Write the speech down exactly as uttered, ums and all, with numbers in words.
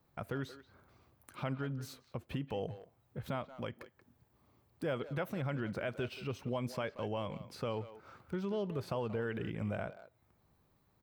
Yeah, there's hundreds of people, if not like, yeah, definitely hundreds at this just one site alone. So there's a little bit of solidarity in that.